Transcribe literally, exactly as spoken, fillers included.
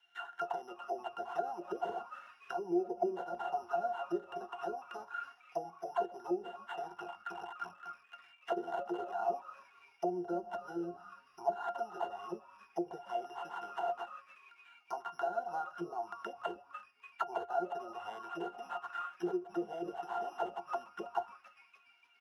Depending on the sound, dan mogen ons dat vandaag werkelijk helpen om onze emoties verder te vertrekken. Speciaal omdat we wachtende zijn op de Heilige Geest. Want daar waar iemand bidt, hoe staat er in de Heilige Geest, is het de Heilige Geest die bidt.